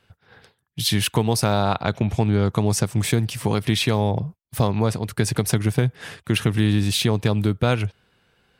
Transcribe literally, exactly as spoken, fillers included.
je, je commence à, à comprendre comment ça fonctionne, qu'il faut réfléchir en... Enfin, moi, en tout cas, c'est comme ça que je fais, que je réfléchis en termes de pages.